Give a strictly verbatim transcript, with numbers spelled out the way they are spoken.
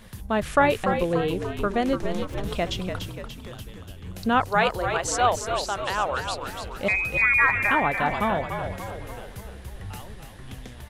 My fright, I believe, prevented me from catching not rightly myself for some hours. Now I got home.